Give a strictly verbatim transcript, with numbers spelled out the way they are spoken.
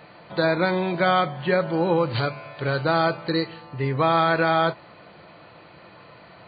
तरंगाब्ज बोध प्रदात्रे दिवारात्